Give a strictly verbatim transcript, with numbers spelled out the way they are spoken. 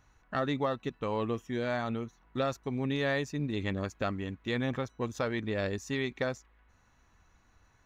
Al igual que todos los ciudadanos, las comunidades indígenas también tienen responsabilidades cívicas